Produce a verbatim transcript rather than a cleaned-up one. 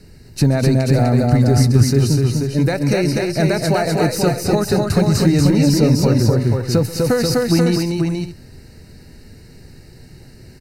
genetic, genetic um, predispositions. In that case, and that's why it's so important, twenty-three and me is so important. So first we need